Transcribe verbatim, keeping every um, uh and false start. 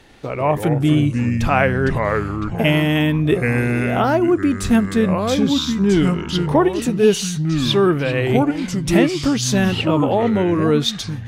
I'd often, often be, be tired, tired and, and I would be tempted I to snooze. Tempted According to this survey, ten percent of all motorists